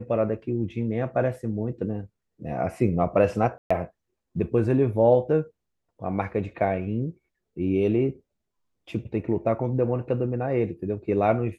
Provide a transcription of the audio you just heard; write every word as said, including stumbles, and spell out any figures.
temporada que o Jim nem aparece muito, né? É, assim, não aparece na Terra. Depois ele volta com a marca de Caim e ele, tipo, tem que lutar contra o demônio que quer dominar ele, entendeu? Porque lá nos,